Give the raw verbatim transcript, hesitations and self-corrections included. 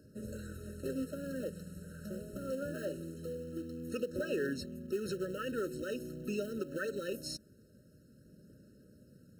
forty-five. All right. For the players, it was a reminder of life beyond the bright lights